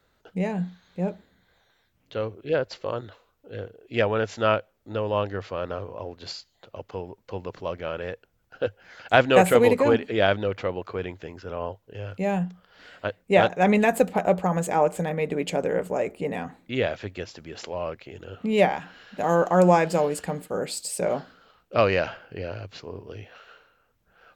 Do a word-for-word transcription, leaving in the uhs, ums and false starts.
Yeah. Yep. So yeah, it's fun. Uh, yeah, when it's not no longer fun, I'll, I'll just I'll pull pull the plug on it. I have no That's the way trouble to go. quit. Yeah, I have no trouble quitting things at all. Yeah, Yeah. I, I Yeah. I mean, that's a, p- a promise Alex and I made to each other of like, you know, yeah, if it gets to be a slog, you know. yeah, our our lives always come first. So, Oh yeah, yeah, absolutely.